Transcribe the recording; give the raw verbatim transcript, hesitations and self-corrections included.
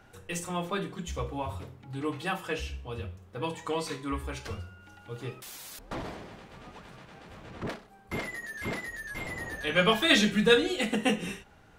Extrêmement froid, du coup, tu vas pouvoir de l'eau bien fraîche, on va dire. D'abord, tu commences avec de l'eau fraîche, quoi. Ok. Eh ben parfait, j'ai plus d'amis.